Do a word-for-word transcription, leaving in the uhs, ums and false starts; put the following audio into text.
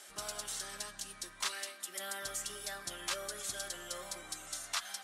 Boss and I keep it quiet. Keep it on low ski, I'm the lowest of the low.